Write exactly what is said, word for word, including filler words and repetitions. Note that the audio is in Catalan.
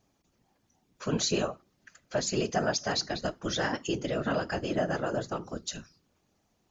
Funció: facilita les tasques de posar i treure la cadira de rodes del cotxe.